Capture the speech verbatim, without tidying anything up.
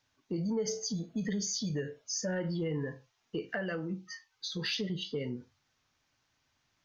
Les dynasties idrisside, saadienne et alaouite sont chérifiennes.